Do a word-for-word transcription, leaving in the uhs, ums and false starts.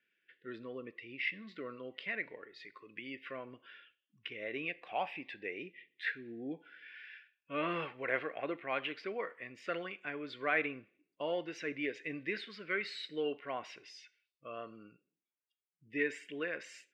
There is no limitations, there are no categories. It could be from getting a coffee today to uh, whatever other projects there were. And suddenly I was writing all these ideas. And this was a very slow process. Um, this list